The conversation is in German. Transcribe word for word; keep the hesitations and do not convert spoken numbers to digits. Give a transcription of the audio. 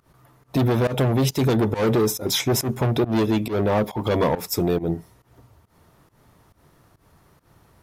Die Bewertung wichtiger Gebäude ist als Schlüsselpunkt in die Regionalprogramme aufzunehmen.